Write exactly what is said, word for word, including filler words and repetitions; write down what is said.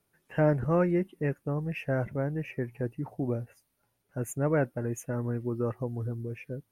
تنها یک اقدام شهروند شرکتی خوب است، پس نباید برای سرمایه‌گذارها مهم باشد.